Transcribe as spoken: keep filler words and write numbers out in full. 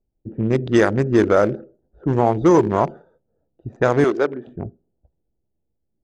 C'est une aiguière médiévale, souvent zoomorphe, qui servait aux ablutions.